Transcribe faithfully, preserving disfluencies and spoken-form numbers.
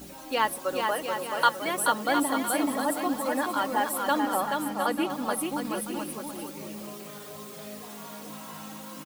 त्याचबरोबर आपल्या संबंधांचे महत्त्वपूर्ण आधारस्तंभ अधिक मजबूत होतील.